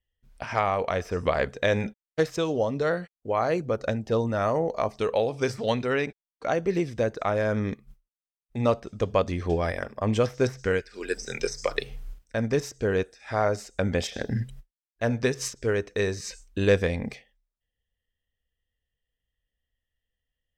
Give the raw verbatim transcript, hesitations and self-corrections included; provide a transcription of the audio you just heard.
how I survived. And I still wonder why, but until now, after all of this wondering, I believe that I am not the body who I am. I'm just the spirit who lives in this body. And this spirit has a mission. And this spirit is living.